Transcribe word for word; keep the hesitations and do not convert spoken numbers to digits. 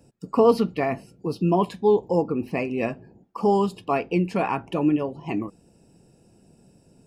The cause of death was multiple organ failure caused by intra-abdominal hemorrhage.